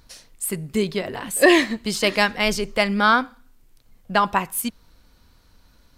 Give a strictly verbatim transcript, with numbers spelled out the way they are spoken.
c'est dégueulasse. Puis j'étais comme, hey, j'ai tellement d'empathie.